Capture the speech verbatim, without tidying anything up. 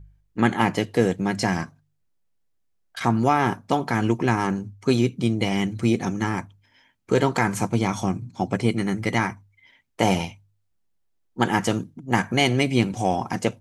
มันอาจจะเกิดมาจากคำว่าต้องการลุกลานเพื่อยึดดินแดนเพื่อยึดอำนาจเพื่อต้องการทรัพยากรของประเทศนั้นๆก็ได้แต่มันอาจจะหนักแน่นไม่เพียงพออาจจะ